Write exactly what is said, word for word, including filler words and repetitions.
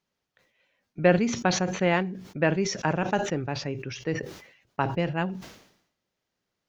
Berriz pasatzean, berriz harrapatzen bazaituzte paper hau.